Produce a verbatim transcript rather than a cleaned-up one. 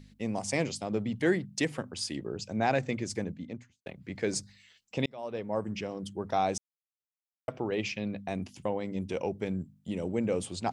in Los Angeles now, there'll be very different receivers. And that I think is going to be interesting because Kenny Golladay, Marvin Jones were guys separation and throwing into open, you know, windows was not